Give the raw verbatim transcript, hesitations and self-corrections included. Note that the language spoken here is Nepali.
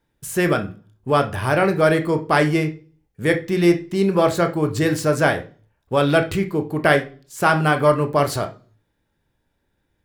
सेवन वा धारण गरेको पाइए व्यक्तिले तिन वर्षको जेल सजाय वा लट्ठीको कुटाइ सामना गर्नुपर्छ।